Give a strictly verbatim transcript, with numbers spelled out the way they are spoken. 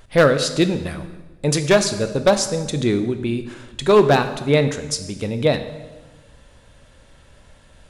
Harris didn't know, and suggested that the best thing to do would be to go back to the entrance and begin again.